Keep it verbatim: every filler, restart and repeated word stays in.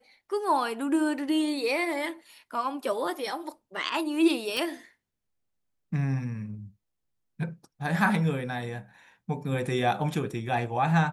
cứ ngồi đu đưa đu đi vậy á. Còn ông chủ á thì ông vật vã như cái gì vậy á. Ừm, thấy hai người này, một người thì à, ông chủ thì gầy quá ha,